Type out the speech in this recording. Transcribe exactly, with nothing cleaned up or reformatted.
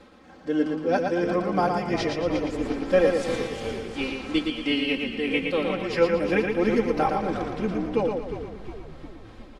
delle, delle problematiche c'erano di conflitto di interesse. C'erano una serie di che votavano il contributo